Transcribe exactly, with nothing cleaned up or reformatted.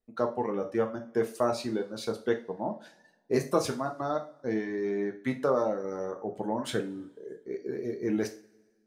un campo relativamente fácil en ese aspecto, ¿no? Esta semana eh, pinta, o por lo menos el, el, el